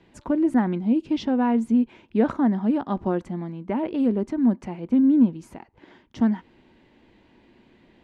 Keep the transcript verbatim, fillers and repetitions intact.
کل زمین‌های کشاورزی یا خانه‌های آپارتمانی در ایالات متحده می‌نویسد، چون